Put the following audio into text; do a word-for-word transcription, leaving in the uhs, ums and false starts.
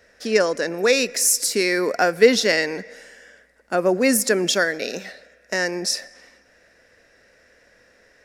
healed and wakes to a vision of a wisdom journey. And